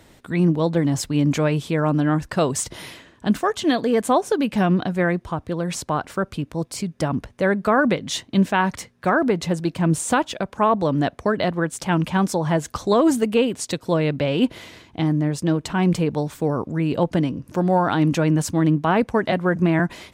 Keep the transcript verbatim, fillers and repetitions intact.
green wilderness we enjoy here on the North Coast. Unfortunately, it's also become a very popular spot for people to dump their garbage. In fact, garbage has become such a problem that Port Edwards Town Council has closed the gates to Cloya Bay, and there's no timetable for reopening. For more, I'm joined this morning by Port Edward Mayor